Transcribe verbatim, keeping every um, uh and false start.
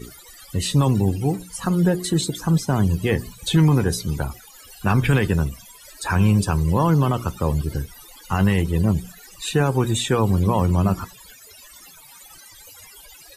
신혼부부 삼백칠십삼 쌍에게 질문을 했습니다. 남편에게는 장인 장모와 얼마나 가까운지를, 아내에게는 시아버지 시어머니와 얼마나 가까운지를